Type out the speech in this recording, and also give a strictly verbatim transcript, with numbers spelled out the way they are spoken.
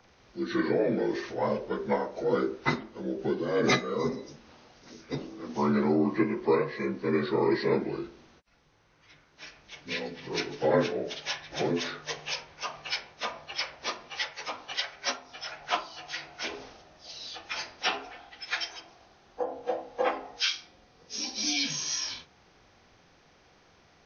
which is almost flat, but not quite. And we'll put that in there and bring it over to the press and finish our assembly. Now for the final punch.